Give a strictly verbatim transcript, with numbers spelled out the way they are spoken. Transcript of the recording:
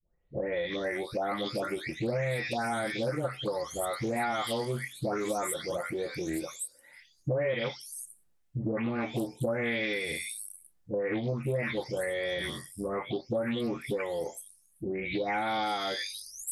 Eh, me gustaba montar bicicleta, entre otras cosas, hacía hobbies saludables, por así decirlo. Pero yo me ocupé, eh, hubo un tiempo que me ocupé mucho y ya